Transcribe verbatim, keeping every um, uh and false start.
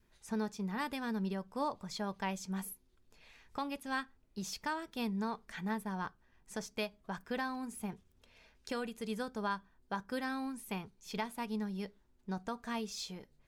その地ならではの魅力をご紹介します。今月は石川県の金沢、そして和倉温泉、強立リゾートは和倉温泉白鷺の湯、能登海舟、